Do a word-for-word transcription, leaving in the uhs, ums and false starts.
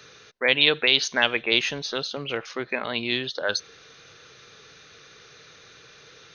Radio-based navigation systems are frequently used as